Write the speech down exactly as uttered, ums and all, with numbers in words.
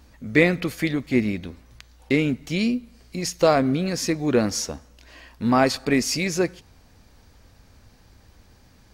Bento, filho querido, em ti está a minha segurança, mas precisa que